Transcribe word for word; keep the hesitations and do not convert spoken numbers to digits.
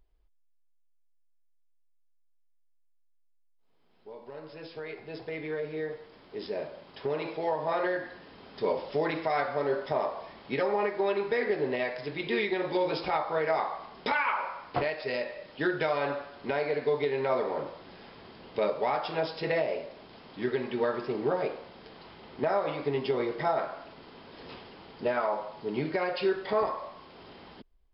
What runs this right, this baby right here is a twenty-four hundred to a forty-five hundred pump. You don't want to go any bigger than that, because if you do, you're going to blow this top right off. Pow! That's it. You're done. Now you got to go get another one. But watching us today, you're going to do everything right. Now you can enjoy your pond. Now, when you got your pump,